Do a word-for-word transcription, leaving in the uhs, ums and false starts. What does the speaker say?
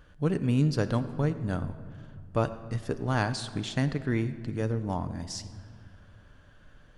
What it means I don't quite know, but if it lasts we shan't agree together long, I see.